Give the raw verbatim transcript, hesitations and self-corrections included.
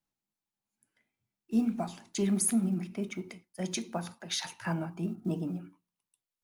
Энэ бол жирэмсэн эмэгтэйчүүдийг зожиг болгодог шалтгаануудын нэг нь юм.